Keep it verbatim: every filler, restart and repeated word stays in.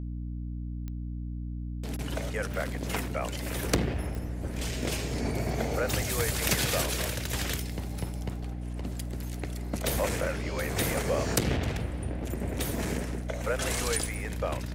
Care package inbound. Friendly U A V inbound. Hostile U A V above. Friendly U A V inbound.